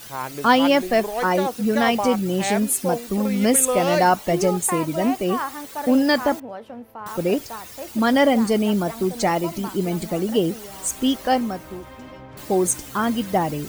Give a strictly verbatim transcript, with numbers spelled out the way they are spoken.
I F F I, United Nations ಮತ್ತು miss Canada pageant ಸೇರಿದಂತೆ ಉನ್ನತ ಕಾರ್ಪೊರೇಟ್, ಮನರಂಜನೆ ಮತ್ತು ಚಾರಿಟಿ ಇವೆಂಟ್ಗಳಿಗೆ ಸ್ಪೀಕರ್ ಮತ್ತು ಹೋಸ್ಟ್ ಆಗಿದ್ದಾರೆ.